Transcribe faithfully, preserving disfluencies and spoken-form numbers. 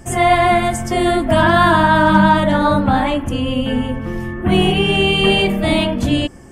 Says to God Almighty, we thank Jesus.